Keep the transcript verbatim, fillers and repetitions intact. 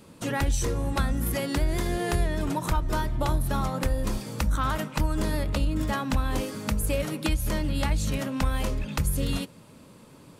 Jurashu manzili muhabbat bozori, har kuni indamay, sevgisini yashirmay.